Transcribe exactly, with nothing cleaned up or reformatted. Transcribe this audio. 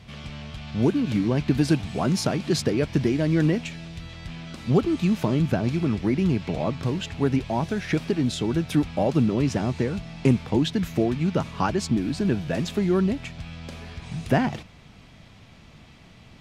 Wouldn't you like to visit one site to stay up to date on your niche? Wouldn't you find value in reading a blog post where the author shifted and sorted through all the noise out there and posted for you the hottest news and events for your niche? That